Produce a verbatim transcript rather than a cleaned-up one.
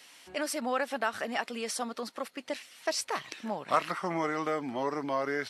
En ons sê môre vandag in die ateljee saam met ons prof Pieter Versterk. Môre. Hartlik môre Hilda, môre Marius.